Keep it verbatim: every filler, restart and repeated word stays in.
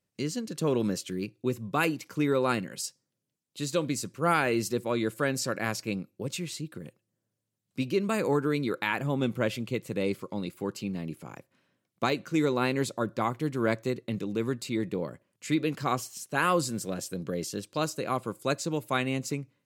isn't a total mystery with Bite clear aligners. Just don't be surprised if all your friends start asking, what's your secret? Begin by ordering your at-home impression kit today for only fourteen ninety-five. Bite clear aligners are doctor-directed and delivered to your door. Treatment costs thousands less than braces, plus they offer flexible financing